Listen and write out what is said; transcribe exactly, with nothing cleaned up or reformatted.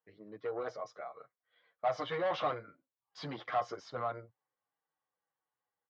mit der U S-Ausgabe. Was natürlich auch schon ziemlich krass ist, wenn man